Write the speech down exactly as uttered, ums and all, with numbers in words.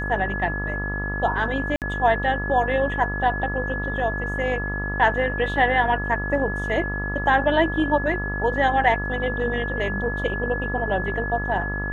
Salary কাটবে। তো আমি যে ছয়টার পরেও সাতটা আটটা পর্যন্ত যে অফিসে কাজের প্রেসারে আমার থাকতে হচ্ছে, তো তার বেলায় কি হবে? ও যে আমার এক মিনিট দুই মিনিট লেট হচ্ছে, এগুলো কি কোনো লজিক্যাল কথা?